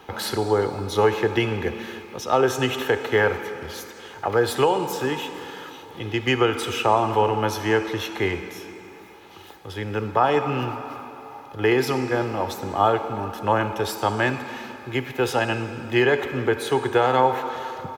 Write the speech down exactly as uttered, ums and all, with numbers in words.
Ruhe und solche Dinge, was alles nicht verkehrt ist. Aber es lohnt sich, in die Bibel zu schauen, worum es wirklich geht. Also in den beiden Lesungen aus dem Alten und Neuen Testament gibt es einen direkten Bezug darauf,